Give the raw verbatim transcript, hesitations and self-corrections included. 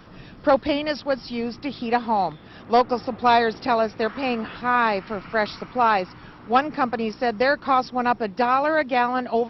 Propane is what's used to heat a home. Local suppliers tell us they're paying high for fresh supplies. One company said their costs went up a dollar a gallon over